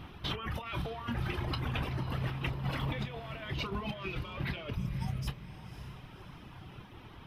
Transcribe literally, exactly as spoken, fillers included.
swim platform. Gives you a lot of extra room on the boat to